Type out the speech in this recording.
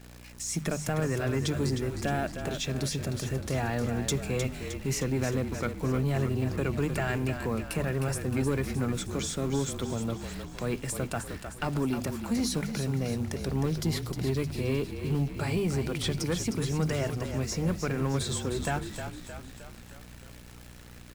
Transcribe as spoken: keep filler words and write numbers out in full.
Si trattava della legge cosiddetta trecentosettantasette A, una legge che risaliva all'epoca coloniale dell'impero britannico, che era rimasta in vigore fino allo scorso agosto, quando poi è stata abolita. Fu così sorprendente per molti scoprire che in un paese per certi versi così moderno come Singapore l'omosessualità